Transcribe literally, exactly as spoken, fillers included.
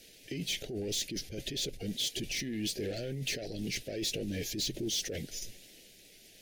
Each course gives participants to choose their own challenge based on their physical strength.